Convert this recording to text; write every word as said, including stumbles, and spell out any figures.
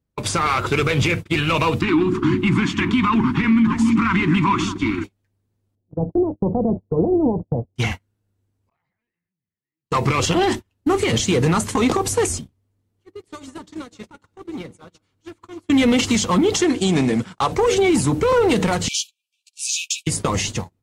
Psa, który będzie pilnował tyłów i wyszczekiwał hymn sprawiedliwości. Zaczynasz popadać w kolejną obsesję. To proszę? No wiesz, jedna z twoich obsesji. Kiedy coś zaczyna cię tak podniecać, że w końcu nie myślisz o niczym innym, a później zupełnie tracisz z rzeczywistością.